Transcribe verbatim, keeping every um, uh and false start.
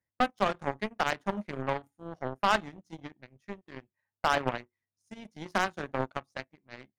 不再途經大涌橋路富豪花園至月明村段、大圍、獅子山隧道及石硤尾，